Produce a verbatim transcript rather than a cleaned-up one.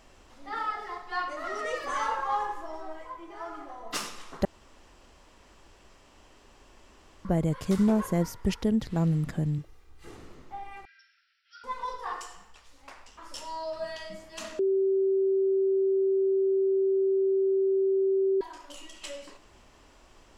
Bei der Kinder selbstbestimmt lernen können.